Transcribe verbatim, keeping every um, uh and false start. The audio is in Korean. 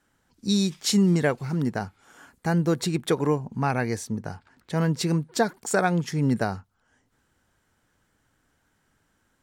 이진미라고 합니다. 단도직입적으로 말하겠습니다. 저는 지금 짝사랑 중입니다.